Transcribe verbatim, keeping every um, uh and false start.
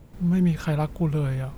ไม่มีใครรักกูเลยอ่ะ